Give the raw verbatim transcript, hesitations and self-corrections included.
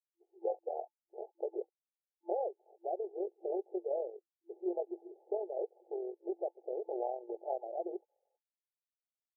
if you get that. Yeah, thank you. Alright, that is it for today. If you would like to see show notes for this episode along with all my others,